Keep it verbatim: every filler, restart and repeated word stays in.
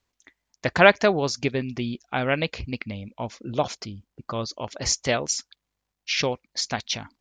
The character was given the ironic nickname of "Lofty" because of Estelle's short stature.